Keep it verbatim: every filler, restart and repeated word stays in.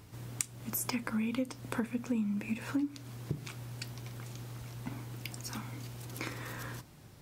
it's decorated perfectly and beautifully. So